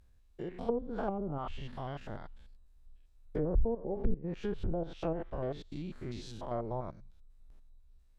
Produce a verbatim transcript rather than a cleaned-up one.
It opened out an option contract. Therefore, open interest for that site price decreases by one.